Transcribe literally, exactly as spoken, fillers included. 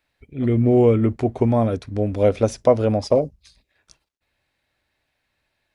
Le mot, euh, le pot commun, là, et tout. Bon, bref, là, c'est pas vraiment ça.